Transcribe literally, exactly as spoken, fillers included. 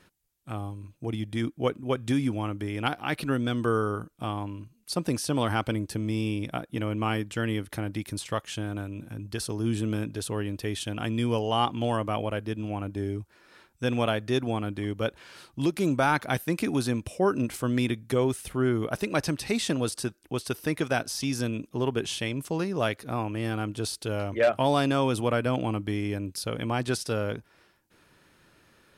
um, what do you do? What what do you want to be? And I, I can remember um, something similar happening to me. Uh, you know, in my journey of kind of deconstruction and, and disillusionment, disorientation. I knew a lot more about what I didn't want to do than what I did want to do. But looking back, I think it was important for me to go through. I think my temptation was to was to think of that season a little bit shamefully, like, oh man, I'm just uh, yeah. all I know is what I don't want to be, and so am I just a